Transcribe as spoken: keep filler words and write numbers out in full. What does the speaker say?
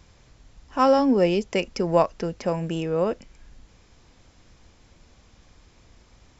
How Long Will IT Take to Walk to Thong Bee Road